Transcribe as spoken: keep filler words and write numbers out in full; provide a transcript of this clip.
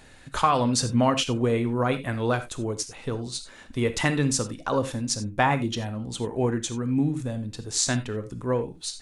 Columns had marched away right and left towards the hills. The attendants of the elephants and baggage animals were ordered to remove them into the center of the groves.